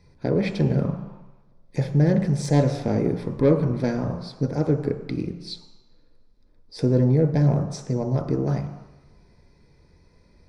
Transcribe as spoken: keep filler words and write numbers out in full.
I wish to know if man can satisfy you for broken vows with other good deeds, so that in your balance they will not be light.